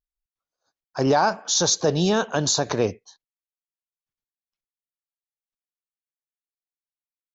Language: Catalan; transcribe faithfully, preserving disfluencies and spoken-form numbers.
Allà s'estenia en secret.